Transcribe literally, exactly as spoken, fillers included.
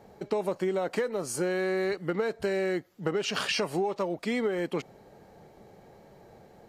טוב, עטילה, כן, אז באמת במשך שבועות ארוכים